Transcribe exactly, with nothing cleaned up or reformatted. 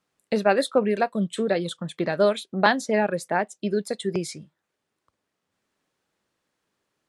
Es va descobrir la conjura i els conspiradors van ser arrestats i duts a judici.